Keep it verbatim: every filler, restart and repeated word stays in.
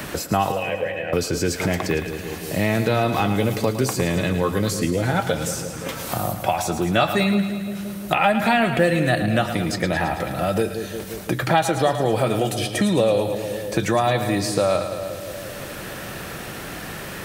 It's not live right now. This is disconnected. And um, I'm going to plug this in and we're going to see what happens. Uh, possibly nothing. I'm kind of betting that nothing's going to happen. Uh, the, the capacitive dropper will have the voltage too low to drive these uh,